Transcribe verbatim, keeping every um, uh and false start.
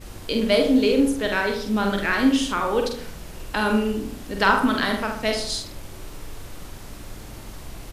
in welchen Lebensbereich man reinschaut, ähm, darf man einfach feststellen,